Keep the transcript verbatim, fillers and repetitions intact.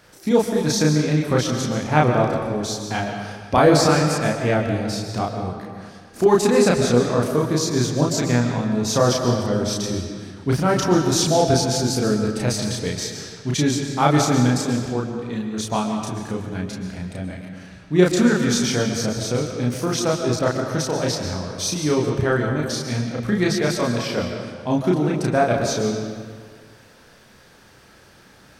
Feel free to send me any questions you might have about the course at bioscience at A I B S dot org. For today's episode, our focus is once again on the SARS coronavirus two, with an eye toward the small businesses that are in the testing space, which is obviously immensely important in responding to the COVID nineteen pandemic. We have two interviews to share in this episode, and first up is Doctor Crystal Eisenhower, C E O of Aperionics and a previous guest on this show. I'll include a link to that episode